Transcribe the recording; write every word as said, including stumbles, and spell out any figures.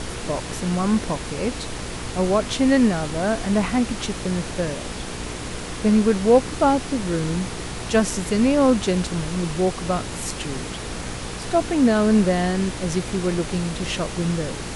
box in one pocket, a watch in another, and a handkerchief in the third. Then he would walk about the room, just as any old gentleman would walk about the street, stopping now and then as if he were looking into shop windows.